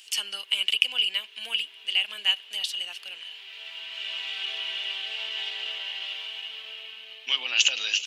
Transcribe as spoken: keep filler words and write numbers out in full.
Escuchando a Enrique Molina, Molly, de la Hermandad de la Soledad Coronada. Muy buenas tardes.